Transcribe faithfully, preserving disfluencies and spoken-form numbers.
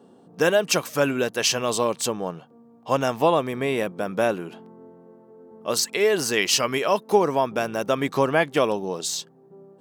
De nem csak felületesen az arcomon, hanem valami mélyebben belül. Az érzés, ami akkor van benned, amikor meggyalogolsz.